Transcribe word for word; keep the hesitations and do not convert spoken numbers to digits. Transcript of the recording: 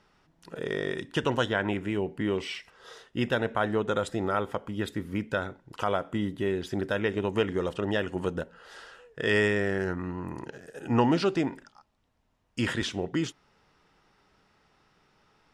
ε, και τον Βαγιανίδη, ο οποίος ήταν παλιότερα στην Α, πήγε στη Β, καλά πήγε και στην Ιταλία και το Βέλγιο, αλλά αυτό είναι μια άλλη κουβέντα. Ε, νομίζω ότι η χρησιμοποίηση